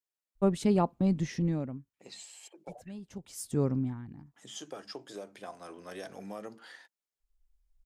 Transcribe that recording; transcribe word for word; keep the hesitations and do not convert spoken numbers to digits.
Böyle bir şey yapmayı düşünüyorum. E, süper. Gitmeyi çok istiyorum yani. E, süper. Çok güzel planlar bunlar. Yani umarım